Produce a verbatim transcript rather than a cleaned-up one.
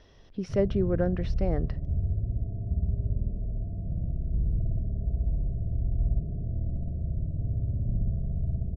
He said you would understand.